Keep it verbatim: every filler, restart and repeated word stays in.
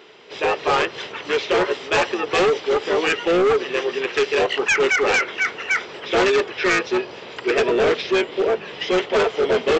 South fine. We're going to start at the back of the boat, work our way forward, and then we're going to take it out for a quick ride. Starting at the transit, we have a large swim, swim platform on both